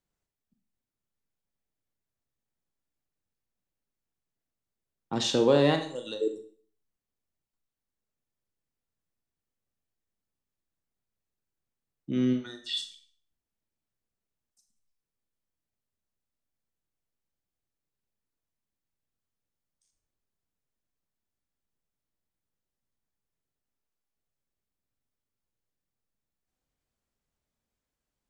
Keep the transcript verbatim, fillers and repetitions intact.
على الشوايه يعني ولا ايه؟ امم ماشي.